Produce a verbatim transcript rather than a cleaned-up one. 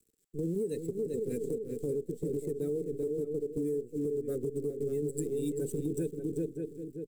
No nie da się, nie da się teoretycznie by się dało, dało, dało, dało, dało, dało, dało, dało, dało, dało, dało, dało, dało, dało, dało, dało, dało, dało,